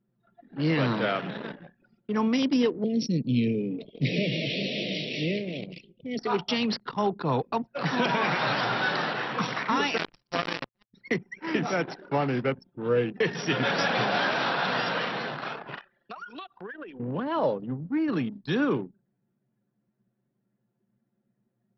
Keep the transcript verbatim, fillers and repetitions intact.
But, Yeah. um You know, maybe it wasn't you. Yeah. Yes, it was James Coco. Of course. I... That's funny. That's great. You look really well. You really do.